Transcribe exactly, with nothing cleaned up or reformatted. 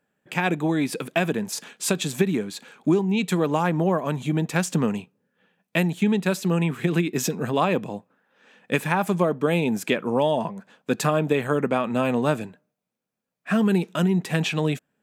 categories of evidence, such as videos, we'll need to rely more on human testimony. And human testimony really isn't reliable. If half of our brains get wrong the time they heard about nine eleven, how many unintentionally